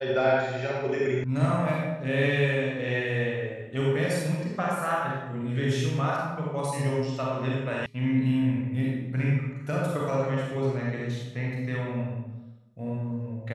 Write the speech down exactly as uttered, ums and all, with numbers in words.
A idade de já poder brin Não, é eh eh, eu penso muito em passar, né, tipo, investir o máximo que eu posso em jogos de tabuleiro pra ele, em em em brin tanto que eu falo com a minha esposa, né, que a gente tem que ter um um